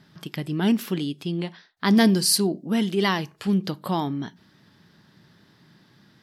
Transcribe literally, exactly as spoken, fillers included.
di Mindful Eating andando su well delight punto com